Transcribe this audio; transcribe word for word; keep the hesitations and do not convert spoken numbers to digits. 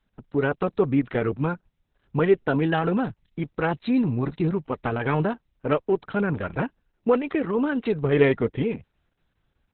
पुरातत्वविदका रूपमा, मैले तमिलनाडुमा यी प्राचीन मूर्तिहरू पत्ता लगाउँदा र उत्खनन गर्दा म निकै रोमाञ्चित भइरहेको थिएँ।